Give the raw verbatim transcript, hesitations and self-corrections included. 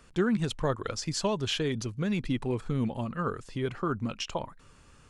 During his progress, he saw the shades of many people of whom on earth he had heard much talk.